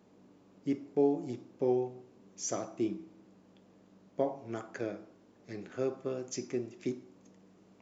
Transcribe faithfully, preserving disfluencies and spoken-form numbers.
Epok Epok Sardin Pork Knuckle and herbal chicken feet